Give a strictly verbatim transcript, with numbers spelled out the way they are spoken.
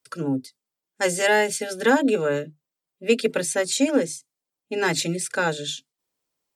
ткнуть. Озираясь и вздрагивая, Вики просочилась, иначе не скажешь,